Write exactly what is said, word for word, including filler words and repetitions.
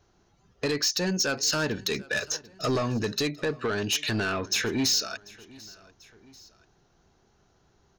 It extends outside of Digbeth, along the Digbeth Branch Canal through Eastside.